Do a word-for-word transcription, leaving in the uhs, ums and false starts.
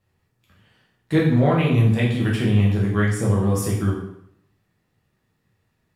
Good morning, and thank you for tuning into the Greg Silva Real Estate Group